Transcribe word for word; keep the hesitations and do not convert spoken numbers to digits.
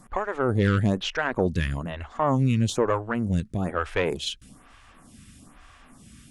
Part of her hair had straggled down and hung in a sort of ringlet by her face.